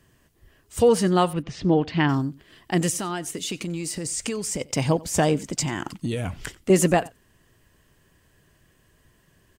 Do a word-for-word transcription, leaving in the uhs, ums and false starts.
falls in love with the small town and decides that she can use her skill set to help save the town. Yeah. There's about